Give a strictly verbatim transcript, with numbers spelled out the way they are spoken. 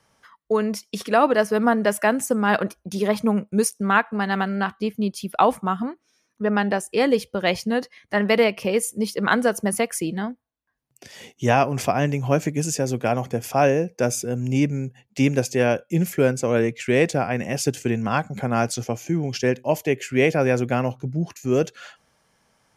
Und ich glaube, dass wenn man das Ganze mal, und die Rechnung müssten Marken meiner Meinung nach definitiv aufmachen, wenn man das ehrlich berechnet, dann wäre der Case nicht im Ansatz mehr sexy, ne? Ja, und vor allen Dingen häufig ist es ja sogar noch der Fall, dass ähm, neben dem, dass der Influencer oder der Creator ein Asset für den Markenkanal zur Verfügung stellt, oft der Creator ja sogar noch gebucht wird